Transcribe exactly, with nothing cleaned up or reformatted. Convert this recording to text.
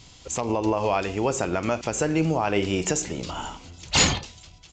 صلى الله عليه وسلم فسلموا عليه تسليما.